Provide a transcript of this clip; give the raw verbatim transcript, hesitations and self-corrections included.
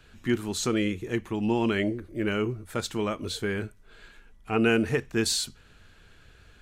beautiful sunny April morning, you know, festival atmosphere, and then hit this